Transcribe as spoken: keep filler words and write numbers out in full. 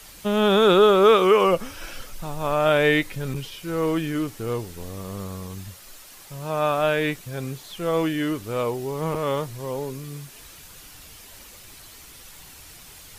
I can show you the world. I can show you the world.